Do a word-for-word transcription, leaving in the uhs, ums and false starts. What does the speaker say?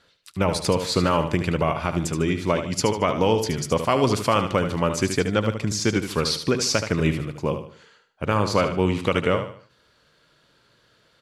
And that was tough. So now I'm thinking about having to leave. Like, you talk about loyalty and stuff. I was a fan playing for Man City. I'd never considered for a split second leaving the club. And I was like, well, you've got to go.